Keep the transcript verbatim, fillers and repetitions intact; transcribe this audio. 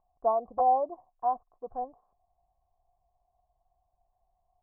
Gone to bed? Asked the prince.